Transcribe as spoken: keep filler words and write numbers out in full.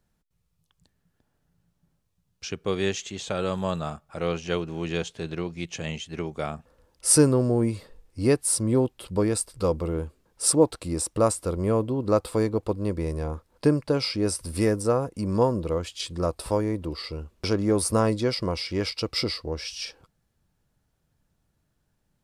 Przypowieści Salomona, rozdział dwudziesty drugi, część druga. Synu mój, jedz miód, bo jest dobry. Słodki jest plaster miodu dla twojego podniebienia. Tym też jest wiedza i mądrość dla twojej duszy. Jeżeli ją znajdziesz, masz jeszcze przyszłość.